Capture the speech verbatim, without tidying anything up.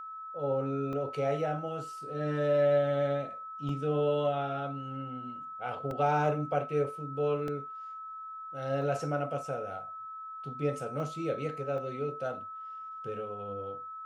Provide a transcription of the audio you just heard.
o lo que hayamos eh, ido a, mm, a jugar un partido de fútbol eh, la semana pasada, tú piensas, no, sí, había quedado yo tal, pero